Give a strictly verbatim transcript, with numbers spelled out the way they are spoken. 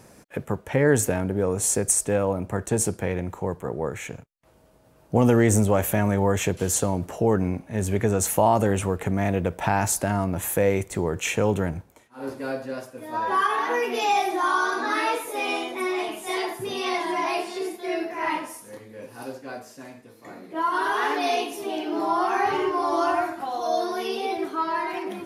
It prepares them to be able to sit still and participate in corporate worship. One of the reasons why family worship is so important is because as fathers, we're commanded to pass down the faith to our children. How does God justify? God forgives all my sins and accepts me as righteous through Christ. Very good. How does God sanctify you? God makes me more and more holy in heart.